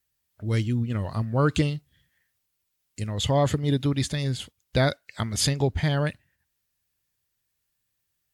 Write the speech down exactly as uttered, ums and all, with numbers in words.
where you, you know, I'm working, you know, it's hard for me to do these things. That I'm a single parent.